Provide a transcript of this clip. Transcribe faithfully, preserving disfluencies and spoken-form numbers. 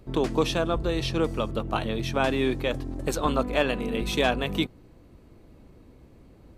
Tó kosárlabda és röplabda pálya is várja őket, ez annak ellenére is jár nekik,